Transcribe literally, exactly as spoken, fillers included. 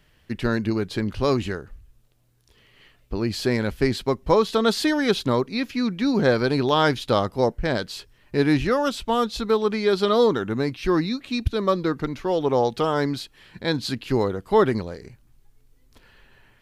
returned to its enclosure. Police say in a Facebook post, on a serious note, if you do have any livestock or pets, it is your responsibility as an owner to make sure you keep them under control at all times and secured accordingly.